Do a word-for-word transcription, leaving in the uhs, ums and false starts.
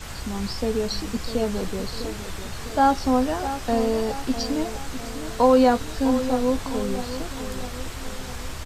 Onu seriyorsun, ikiye bölüyorsun. Daha sonra e, içine o yaptığın tavuğu koyuyorsun.